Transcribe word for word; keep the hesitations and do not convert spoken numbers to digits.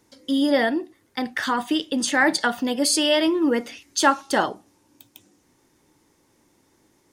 Eden and Coffee in charge of negotiating with Choctaw.